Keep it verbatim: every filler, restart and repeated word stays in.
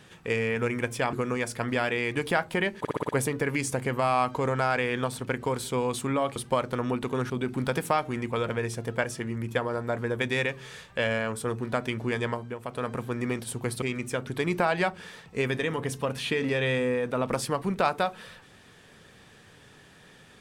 e lo ringraziamo con noi a scambiare due chiacchiere. Questa intervista che va a coronare il nostro percorso sull'hockey sport non molto conosciuto due puntate fa, quindi qualora ve le siate perse vi invitiamo ad andarvele a vedere. Eh, sono puntate in cui andiamo, abbiamo fatto un approfondimento su questo che è iniziato tutto in Italia e vedremo che sport scegliere dalla prossima puntata.